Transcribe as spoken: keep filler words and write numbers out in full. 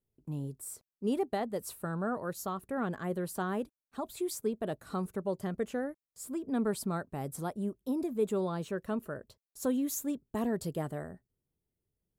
needs. Need a bed that's firmer or softer on either side? Helps you sleep at a comfortable temperature? Sleep Number smart beds let you individualize your comfort, so you sleep better together.